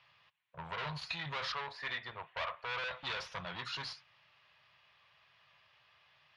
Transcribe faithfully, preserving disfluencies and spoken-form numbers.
Вронский вошел в середину партера и, остановившись,